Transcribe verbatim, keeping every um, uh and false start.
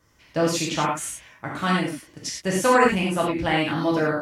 those three tracks are kind of the, the sort of things I'll be playing on Mother